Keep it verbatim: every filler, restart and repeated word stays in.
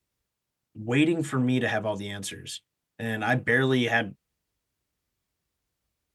waiting for me to have all the answers, and I barely had